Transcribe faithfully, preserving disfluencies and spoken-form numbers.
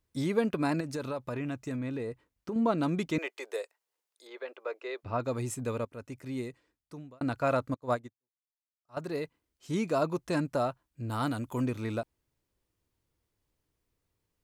Event ಮ್ಯಾನೇಜರ್ರ ಪರಿಣತಿಯ ಮೇಲೆ ತುಂಬಾ ನಂಬಿಕೆನ್ ಇಟ್ಟಿದ್ದೆ, ಈವೆಂಟ್ ಬಗ್ಗೆ ಭಾಗವಹಿಸಿದವ್ರ ಪ್ರತಿಕ್ರಿಯೆ ತುಂಬಾ ನಕಾರಾತ್ಮಕವಾಗಿತ್ತು, ಆದ್ರೆ ಹೀಗಾಗುತ್ತೆ ಅಂತ ನಾನ್ ಅನ್ಕೊಂಡಿರ್ಲಿಲ್ಲ.